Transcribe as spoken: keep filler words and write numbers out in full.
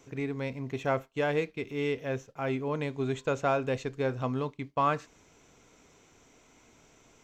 तकरीर में इंकशाफ किया है कि ए एस आई ओ ने गुज़िश्ता साल दहशतगर्द हमलों की पाँच